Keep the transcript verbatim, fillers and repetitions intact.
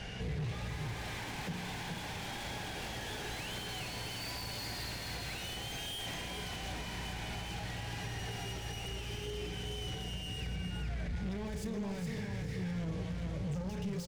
I feel like, you know, the luckiest